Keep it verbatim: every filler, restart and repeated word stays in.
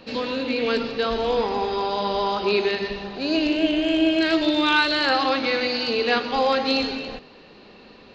الصلب والترائب إنه على رجعه لقادر